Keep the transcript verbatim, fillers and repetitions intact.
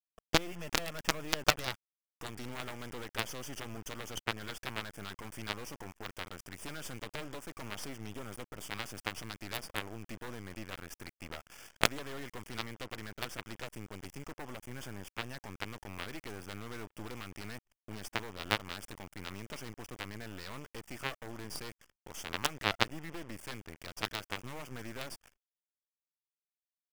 Perimetría Nacho Rodríguez Tapia. Continúa el aumento de casos y son muchos los españoles que amanecen al confinados o con fuertes restricciones. En total, doce coma seis millones de personas están sometidas a algún tipo de medida restrictiva. A día de hoy, el confinamiento perimetral se aplica a cincuenta y cinco poblaciones en España, contando con Madrid, que desde el nueve de octubre mantiene un estado de alarma. Este confinamiento se ha impuesto también en León, Écija, Ourense o Salamanca. Allí vive Vicente, que achaca estas nuevas medidas